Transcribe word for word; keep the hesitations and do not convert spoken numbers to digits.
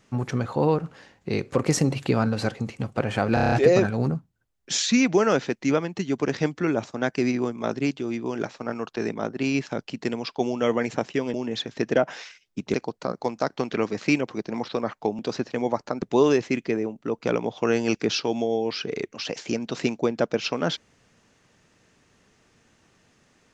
mucho mejor? Eh, ¿por qué sentís que van los argentinos para allá? ¿Hablaste con Eh, alguno? Sí, bueno, efectivamente, yo por ejemplo, en la zona que vivo en Madrid, yo vivo en la zona norte de Madrid, aquí tenemos como una urbanización en comunes, etcétera, y tiene conta- contacto entre los vecinos porque tenemos zonas comunes, entonces tenemos bastante, puedo decir que de un bloque a lo mejor en el que somos, eh, no sé, ciento cincuenta personas,